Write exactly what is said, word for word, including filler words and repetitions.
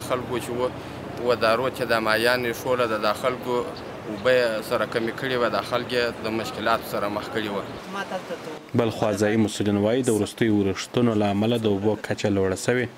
خلکو چې و ودارو چې د مایانې شوله د دا خلکو اوبه سره کمې کړې وه دا خلک یې د مشکلاتو سره مخ کړي وه. بلخوا ځایي مسؤلین وایي د وروستیو ورښتونو له امله د اوبو کچه لوړه سوې